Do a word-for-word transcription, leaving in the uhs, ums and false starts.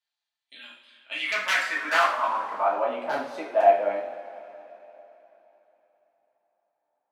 You know, and you can practice it without a harmonica, by the way. You can sit there going,